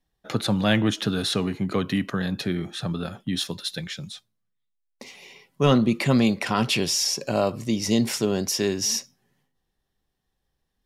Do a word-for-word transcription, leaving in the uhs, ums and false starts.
put some language to this so we can go deeper into some of the useful distinctions. Well, in becoming conscious of these influences,